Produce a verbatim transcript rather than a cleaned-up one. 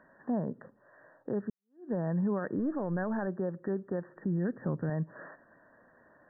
sake. If you then, who are evil, know how to give good gifts to your children,